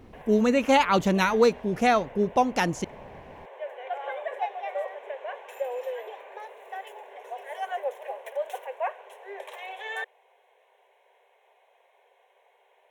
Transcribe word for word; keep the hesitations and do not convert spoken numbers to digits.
กูไม่ได้แค่เอาชนะเว้ยกูแค่กูป้องกันสิ